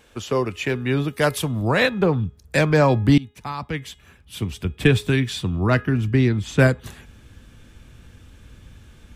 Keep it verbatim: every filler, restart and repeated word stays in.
Episode of Chin Music got some random M L B topics, some statistics, some records being set.